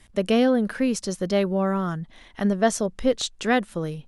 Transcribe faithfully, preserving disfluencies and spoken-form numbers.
The gale increased as the day wore on, and the vessel pitched dreadfully,